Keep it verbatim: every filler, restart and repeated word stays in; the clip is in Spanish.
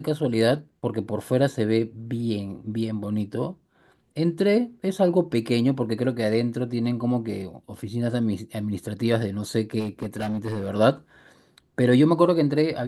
casualidad, porque por fuera se ve bien, bien bonito. Entré, es algo pequeño porque creo que adentro tienen como que oficinas admi- administrativas de no sé qué, qué trámites de verdad. Pero yo me acuerdo que entré,